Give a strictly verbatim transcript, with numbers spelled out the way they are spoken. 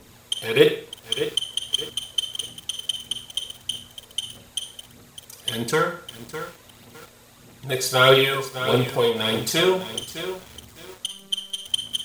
edit, edit, edit, enter, enter. Next value, one point nine two.